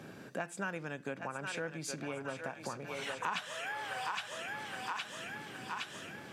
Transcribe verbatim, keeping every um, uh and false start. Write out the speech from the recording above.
That's not even a good That's one. I'm sure B C B A wrote that for me.